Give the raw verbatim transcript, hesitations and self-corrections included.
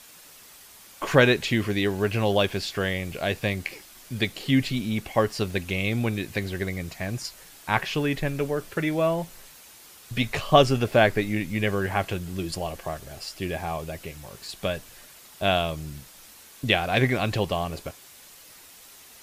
credit to for the original Life is Strange, I think the Q T E parts of the game, when things are getting intense, actually tend to work pretty well because of the fact that you, you never have to lose a lot of progress due to how that game works. But, um, yeah, I think Until Dawn is better.